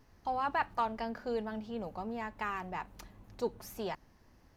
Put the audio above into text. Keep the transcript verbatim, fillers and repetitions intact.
เพราะว่าแบบตอนกลางคืนบางทีหนูก็มีอาการแบบจุกเสียด